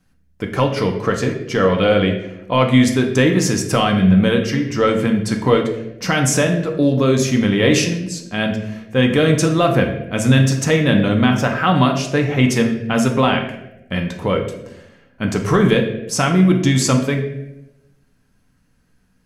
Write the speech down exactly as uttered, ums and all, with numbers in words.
The cultural critic, Gerald Early, argues that Davis's time in the military drove him to, quote, transcend all those humiliations, and they're going to love him as an entertainer no matter how much they hate him as a black, end quote. And to prove it, Sammy would do something